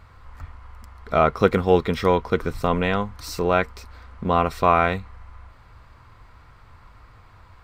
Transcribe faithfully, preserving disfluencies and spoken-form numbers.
uh, click and hold control, click the thumbnail, select modify,